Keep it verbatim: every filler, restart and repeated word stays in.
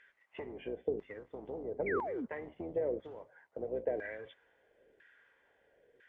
谢女士送钱送东西，他们有没有担心这样做可能会带来